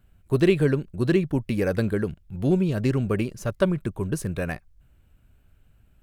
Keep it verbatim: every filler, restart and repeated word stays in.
குதிரைகளும் குதிரை பூட்டிய ரதங்களும் பூமி அதிரும்படி சத்தமிட்டுக் கொண்டு சென்றன.